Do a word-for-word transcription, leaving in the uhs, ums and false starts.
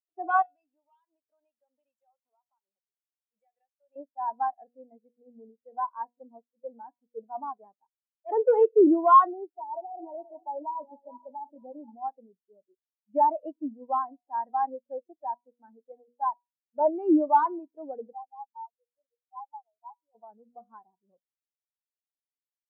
સવાર બે યુવાન મિત્રોને ગંભીર ઇજાઓ થવા પામી હતી. ઇજાગ્રસ્તોને સારવાર અર્થે નજીકની મુનિસેવા આશ્રમ હોસ્પિટલમાં ખસેડવામાં આવ્યા હતા, પરંતુ એક યુવાનની સારવાર મળે તે પહેલા જ ચમચમાટી ભરી મોત નીપજ્યું હતું. જ્યારે એક યુવાન સારવાર હેઠળ છે. પ્રાથમિક માહિતી અનુસાર બંને યુવાન મિત્રો વડોદરાના વિસ્તારના રહેવાસી હોવાનું બહાર આવ્યું હતું.